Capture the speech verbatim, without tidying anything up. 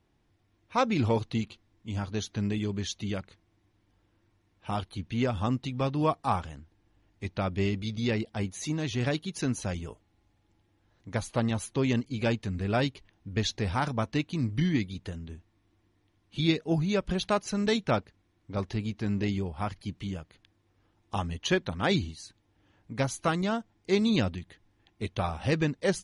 Habil hortik, ihardesten deio bestiak. Hartipia hantik badua haren, eta behebidiai aitzina jeraikitzen zaio. Gaztainaztoien igaiten delaik, beste har batekin bu egiten du. Hie ohia prestatzen deitak, galtegiten deio hartipiak. Ametxetan aihiz, gaztaina eniaduk, eta heben ez